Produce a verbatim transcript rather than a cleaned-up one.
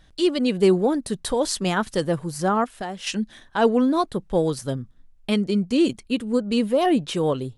Even if they want to toss me after the hussar fashion, I will not oppose them. And indeed, it would be very jolly.